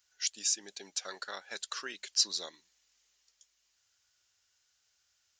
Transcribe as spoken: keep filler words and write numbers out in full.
stieß sie mit dem Tanker Head Creek zusammen.